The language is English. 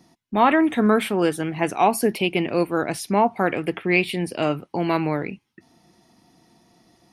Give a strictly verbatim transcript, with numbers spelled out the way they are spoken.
Modern commercialism has also taken over a small part of the creations of "omamori".